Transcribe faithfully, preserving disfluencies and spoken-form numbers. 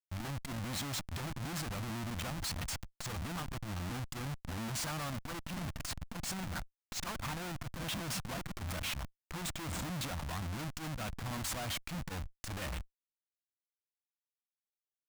LinkedIn users don't visit other leading job sites, so if you're not looking on LinkedIn, you'll miss out on great candidates. Consider start hiring professionals like a professional. Post your free job on linkedin dot com slash people today.